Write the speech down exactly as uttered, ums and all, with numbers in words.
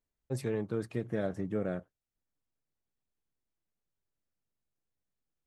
Canción entonces que te hace llorar.